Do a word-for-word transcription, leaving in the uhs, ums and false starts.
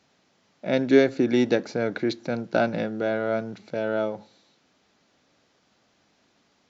Andre Filipe Desker Kirsten Tan and Brian Farrell